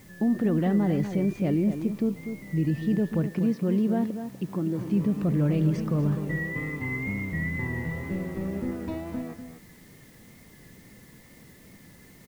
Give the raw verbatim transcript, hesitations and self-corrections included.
Un programa de Essential Institute dirigido por Chris Bolívar y conducido por Loreli Escoba.